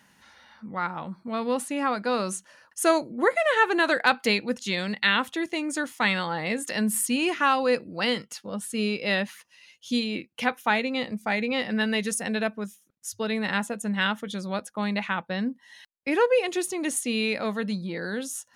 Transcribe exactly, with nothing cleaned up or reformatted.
Wow. Well, we'll see how it goes. So we're going to have another update with June after things are finalized and see how it went. We'll see if he kept fighting it and fighting it, and then they just ended up with splitting the assets in half, which is what's going to happen. It'll be interesting to see over the years